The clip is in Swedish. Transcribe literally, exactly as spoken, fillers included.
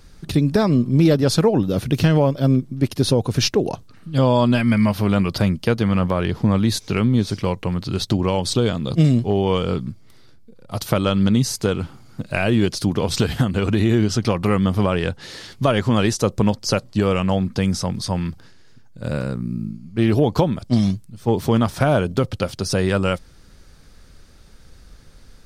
kring den medias roll där, för det kan ju vara en, en viktig sak att förstå. Ja, nej, men man får väl ändå tänka att jag menar, varje journalist drömmer ju såklart om det stora avslöjandet. Mm. Och eh, att fälla en minister är ju ett stort avslöjande, och det är ju såklart drömmen för varje, varje journalist att på något sätt göra någonting som, som eh, blir ihågkommet. Mm. Få, få en affär döpt efter sig eller